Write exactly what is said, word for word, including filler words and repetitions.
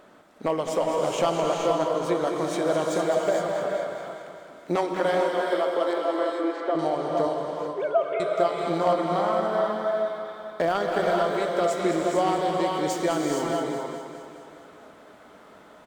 Non lo so, lasciamo la cosa così, la considerazione aperta. Non credo che la Quaresima aiuta molto. Vita normale e anche nella vita spirituale dei cristiani umani.